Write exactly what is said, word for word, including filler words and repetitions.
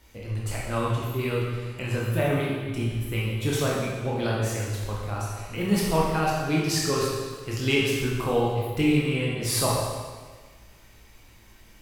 in the technology field, and it's a very deep thing, just like we, what we like to say on this podcast. In this podcast, we discuss his latest book called If D N A is Soft.